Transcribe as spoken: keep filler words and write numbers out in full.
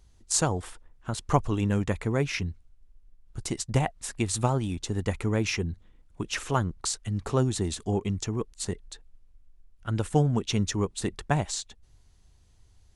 itself has properly no decoration, but its depth gives value to the decoration which flanks, encloses, or interrupts it, and the form which interrupts it best